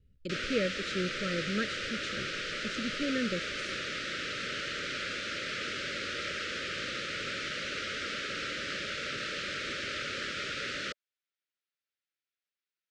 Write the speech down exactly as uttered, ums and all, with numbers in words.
It appeared that she required much teaching, and she became ambitious.